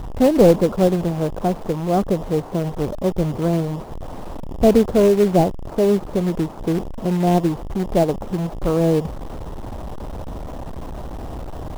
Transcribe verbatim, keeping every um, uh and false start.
Cambridge, according to her custom, welcomed her sons with open brains. Betty Curry was at Closed Trinity Street, and Navy peeped out of King's Parade.